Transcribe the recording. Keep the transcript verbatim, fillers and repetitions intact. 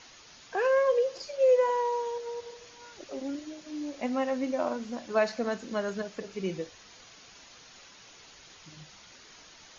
Ah, mentira! Uh, é maravilhosa. Eu acho que é uma, uma das minhas preferidas.